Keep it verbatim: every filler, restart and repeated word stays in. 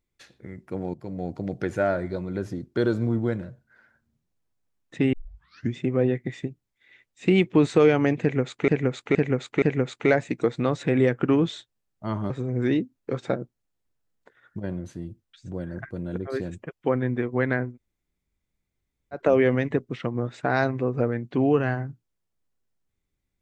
eh, como, como, como pesada, digámoslo así, pero es muy buena. Sí, sí, sí, vaya que sí. Sí, pues obviamente los, cl- los, cl- los, cl- los clásicos, ¿no? Celia Cruz, Ajá. cosas así. O sea, Bueno, sí, buena, buena a veces elección. te ponen de buena data, obviamente, pues Romeo Santos, Aventura.